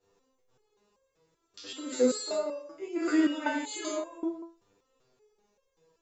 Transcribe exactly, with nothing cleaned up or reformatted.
Что все стало, ни хрена ничего.